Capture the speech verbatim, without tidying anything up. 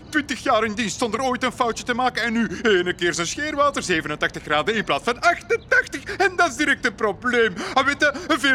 twintig jaar in dienst zonder ooit een foutje te maken en nu ene keer zijn scheerwater zevenentachtig graden in plaats van achtentachtig. En dat is direct een probleem. Ah, weet je, veel